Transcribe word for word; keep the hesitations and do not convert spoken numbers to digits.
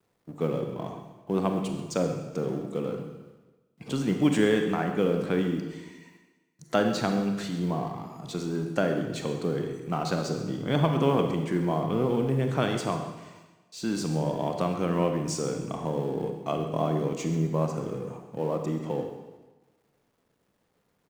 五个人嘛，或者他们主战的五个人，就是你不觉得哪一个人可以单枪匹马，就是带领球队拿下胜利？因为他们都很平均嘛。我那天看了一场是什么哦 ，Duncan Robinson， 然后 Adebayo、Jimmy Butler、Oladipo，